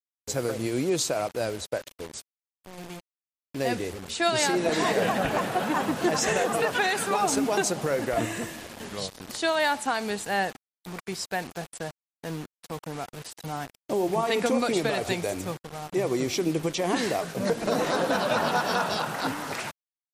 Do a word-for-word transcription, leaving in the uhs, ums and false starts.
Let's have a view. You sat up there with spectacles. Lady. Um, surely you see, there we go. I said that the first one. Once a, once a programme. Surely our time was, uh, would be spent better than talking about this tonight. Oh, well, why I think are you talking much better about things it then? To talk about. Yeah, well, you shouldn't have put your hand up.